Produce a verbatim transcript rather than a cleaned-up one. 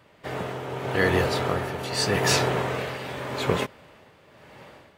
There it is, R fifty-six.